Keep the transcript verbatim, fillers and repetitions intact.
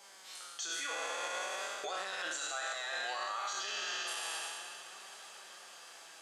To fuel, what happens if I add more oxygen?